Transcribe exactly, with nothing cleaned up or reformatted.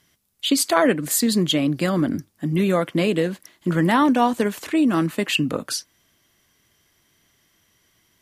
She started with Susan Jane Gilman, a New York native and renowned author of three nonfiction books.